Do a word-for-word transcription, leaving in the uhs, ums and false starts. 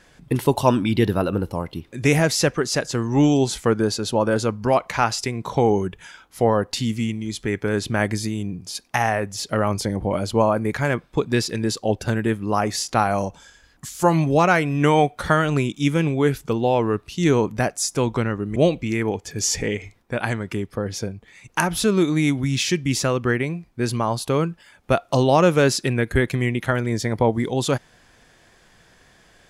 Infocomm Media Development Authority. They have separate sets of rules for this as well. There's a broadcasting code for T V, newspapers, magazines, ads around Singapore as well. And they kind of put this in this alternative lifestyle. From what I know currently, even with the law repealed, that's still going to remain. Won't be able to say that I'm a gay person. Absolutely, we should be celebrating this milestone. But a lot of us in the queer community currently in Singapore, we also